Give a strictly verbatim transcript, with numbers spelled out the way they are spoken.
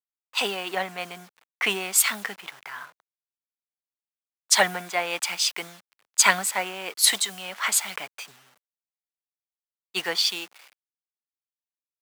해의 열매는 그의 상급이로다. 젊은 자의 자식은 장사의 수중의 화살 같으니 이것이